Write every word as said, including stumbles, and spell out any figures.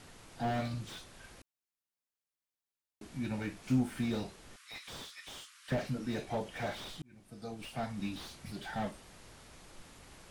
and you know, I do feel it's, it's definitely a podcast, you know, for those families that have